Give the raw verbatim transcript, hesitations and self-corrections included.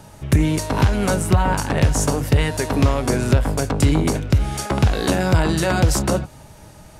Ты она злая, салфеток много захвати. Алло, алло, что